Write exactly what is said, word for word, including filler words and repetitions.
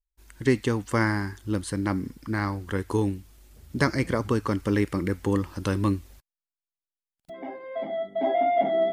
Rê châu và làm sản nằm nào rồi cùng. Đang ai gạo bơi còn bà lê bằng đẹp bồn ở đòi mừng.